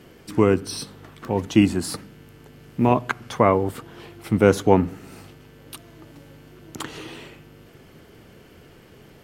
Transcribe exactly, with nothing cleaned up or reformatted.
Words of Jesus. Mark twelve from verse one.